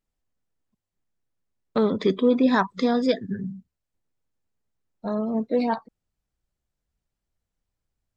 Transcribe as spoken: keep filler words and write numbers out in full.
Ừ thì tôi đi học theo diện, ờ, tôi học